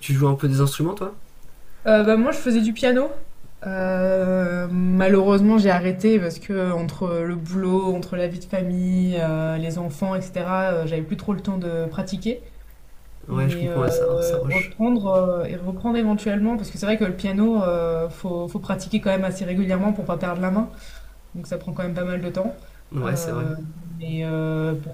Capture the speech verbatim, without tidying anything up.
Tu joues un peu des instruments, toi? Euh, bah, moi, je faisais du piano. Euh, malheureusement, j'ai arrêté parce que entre le boulot, entre la vie de famille, euh, les enfants, et cetera, euh, j'avais plus trop le temps de pratiquer. Ouais, je Mais comprends, ouais, ça, ça euh, rush. reprendre euh, et reprendre éventuellement, parce que c'est vrai que le piano, euh, faut, faut pratiquer quand même assez régulièrement pour pas perdre la main. Donc ça prend quand même pas mal de temps. Ouais, c'est vrai. Euh, mais euh, pour